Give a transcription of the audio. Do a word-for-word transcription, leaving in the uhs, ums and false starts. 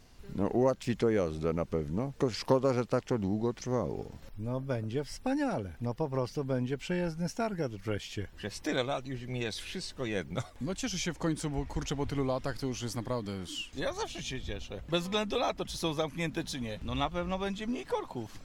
No ułatwi to jazdę na pewno, szkoda, że tak to długo trwało. No będzie wspaniale, no po prostu będzie przejezdny Stargard wreszcie. Przez tyle lat już mi jest wszystko jedno. No cieszę się w końcu, bo kurczę, po tylu latach to już jest naprawdę już... Ja zawsze się cieszę, bez względu na to, czy są zamknięte, czy nie. No na pewno będzie mniej korków.